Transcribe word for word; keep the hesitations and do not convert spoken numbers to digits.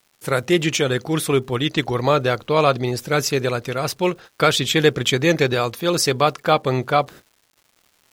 strategice ale cursului politic urmat de actuala administrație de la Tiraspol, ca și cele precedente de altfel, se bat cap în cap